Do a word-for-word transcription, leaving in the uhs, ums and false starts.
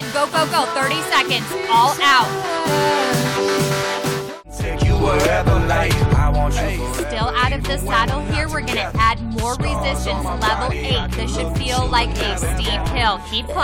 Go, go, go. thirty seconds. All out. Take you wherever, like, I want you. Still out of the saddle here. We're going to add more resistance. Level eight. This should feel like a steep hill. Keep climbing.